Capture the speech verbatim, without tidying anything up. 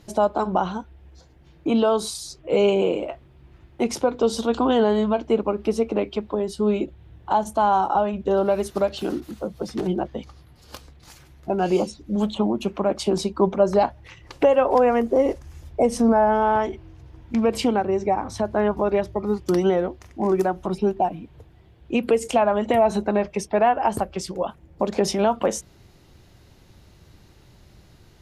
estado tan baja y los eh, expertos recomiendan invertir porque se cree que puede subir hasta a veinte dólares por acción. Entonces, pues imagínate, ganarías mucho, mucho por acción si compras ya. Pero obviamente es una inversión arriesgada, o sea, también podrías perder tu dinero, un gran porcentaje. Y pues claramente vas a tener que esperar hasta que suba, porque si no, pues